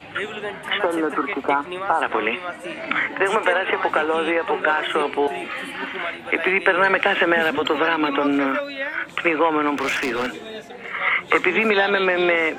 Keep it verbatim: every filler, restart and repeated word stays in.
Στον τουρκικά πάρα πολύ. Έχουμε περάσει από καλώδια, από Κάσο, από... επειδή περνάμε κάθε μέρα από το δράμα των πνιγόμενων προσφύγων. Επειδή μιλάμε με, με